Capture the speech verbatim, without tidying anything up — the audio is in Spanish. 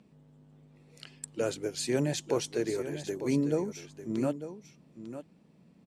Las versiones posteriores de Windows no